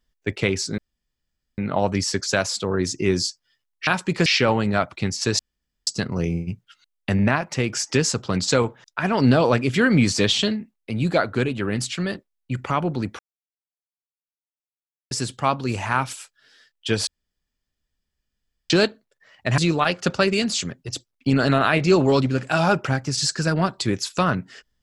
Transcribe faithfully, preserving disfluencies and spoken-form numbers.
the case in, in all these success stories is half because showing up consistently, and that takes discipline. So I don't know, like if you're a musician and you got good at your instrument, you probably, this is probably half just should, and how do you like to play the instrument? It's, you know, in an ideal world, you'd be like, oh, I would practice just because I want to. It's fun.